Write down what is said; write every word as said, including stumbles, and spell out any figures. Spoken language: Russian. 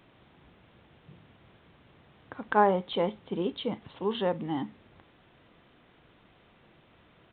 какая часть речи служебная